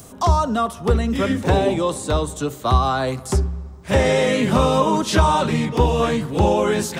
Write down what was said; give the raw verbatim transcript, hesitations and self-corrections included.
are not willing, prepare yourselves to fight. Hey ho, Charlie boy, war is coming.